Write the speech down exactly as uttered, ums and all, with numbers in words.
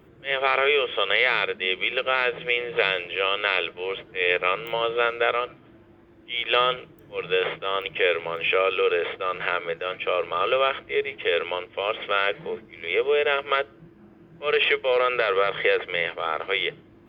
محورهای استانهای اردبیل، قزوین، زنجان، البرز، تهران، مازندران، گیلان، کردستان، کرمانشاه، لرستان، همدان، چهارمحال و بختیاری، کرمان، فارس و کوهگیلویه بوئرحمد بارش باران در برخی از محورهای